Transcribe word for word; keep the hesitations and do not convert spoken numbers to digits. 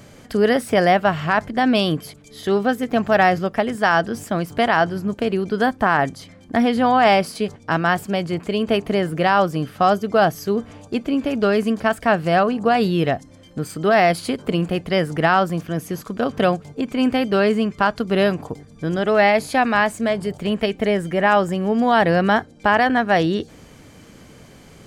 A temperatura se eleva rapidamente. Chuvas e temporais localizados são esperados no período da tarde. Na região oeste, a máxima é de trinta e três graus em Foz do Iguaçu e trinta e dois em Cascavel e Guaíra. No sudoeste, trinta e três graus em Francisco Beltrão e trinta e dois em Pato Branco. No noroeste, a máxima é de trinta e três graus em Umuarama, Paranavaí